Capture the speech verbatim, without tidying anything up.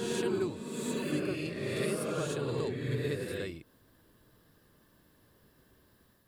వర్షన్లు సూఫీ కవి జయసి వర్షన్లతో విభేదిస్తాయి.